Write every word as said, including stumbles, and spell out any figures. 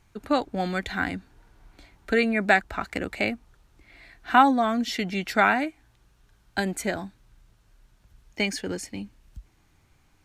Quote one more time. Put it in your back pocket, okay? How long should you try? Until. Thanks for listening.